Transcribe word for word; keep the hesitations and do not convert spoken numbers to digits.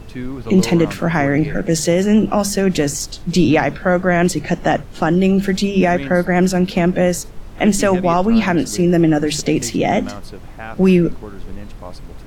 intended for hiring purposes, and also just D E I programs. We cut that funding for D E I programs on campus. And so while we haven't seen them in other states yet, we